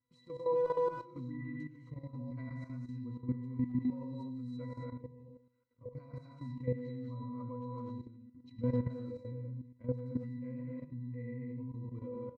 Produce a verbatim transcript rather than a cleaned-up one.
Suppose a reader to call the passages with which we close the second a passage containing one question which men as to the end aim of the will.